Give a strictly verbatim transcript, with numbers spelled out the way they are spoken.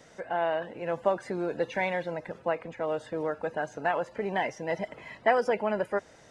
Uh, you know, folks who, the trainers and the flight controllers who work with us, and that was pretty nice. And it, that was like one of the first